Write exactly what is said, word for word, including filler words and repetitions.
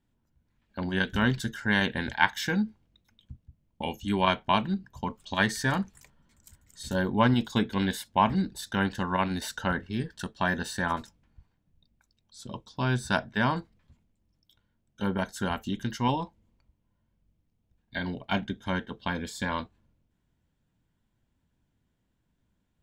And we are going to create an action of U I button called play sound. So when you click on this button, it's going to run this code here to play the sound. So I'll close that down, go back to our view controller, and we'll add the code to play the sound.